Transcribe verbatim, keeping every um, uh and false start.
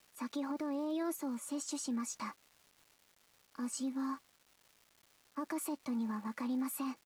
先ほど栄養素を摂取しました。味は、アカセットにはわかりません。